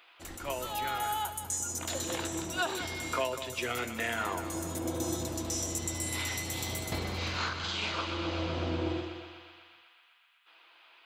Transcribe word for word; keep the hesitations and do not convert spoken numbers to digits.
Call John. Call to John now.